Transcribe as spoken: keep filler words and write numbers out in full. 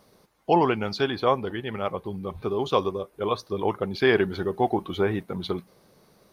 Oluline on sellise andega inimene ära tunda, teda usaldada ja lasta tal organiseerimisega koguduse ehitamisel